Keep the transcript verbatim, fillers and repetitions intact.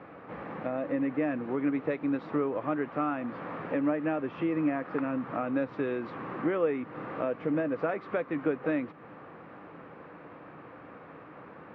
Uh, and again, we're going to be taking this through a hundred times. And right now, the sheathing action on, on this is really uh, tremendous. I expected good things.